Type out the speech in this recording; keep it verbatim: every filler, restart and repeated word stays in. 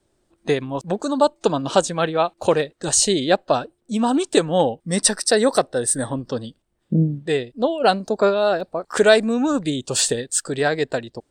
で、もう僕のバットマンの始まりはこれだし、やっぱ今見てもめちゃくちゃ良かったですね、本当に。うん、で、ノーランとかがやっぱクライムムービーとして作り上げたりと